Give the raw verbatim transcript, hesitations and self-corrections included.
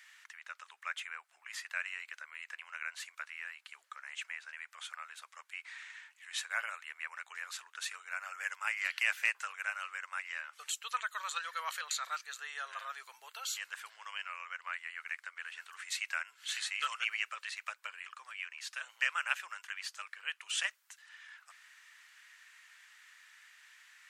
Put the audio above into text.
activitat de doblatge i veu publicitària i que també hi tenim una gran simpatia i qui ho coneix més a nivell personal és el propi Lluís Segarra. Li enviem una cordial salutació al gran Albert Malla. Què ha fet el gran Albert Malla? Doncs tu te'n recordes d'allò que va fer el Serrat que es deia a la ràdio com botes? I hem de fer un monument a l'Albert Malla, jo crec també la gent de l'ofici tant, sí, sí, doncs on hi havia participat Barril com a guionista. Uh-huh. Vam anar a fer una entrevista al carrer Tusset.